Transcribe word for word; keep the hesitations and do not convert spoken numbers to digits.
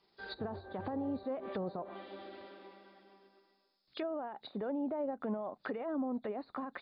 プラスジャパニーズへどうぞ。今日はシドニー大学のクレアモント・ヤスコ博